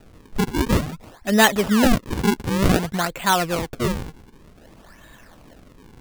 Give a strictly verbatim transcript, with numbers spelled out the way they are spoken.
And that did not suit a man of my caliber at all.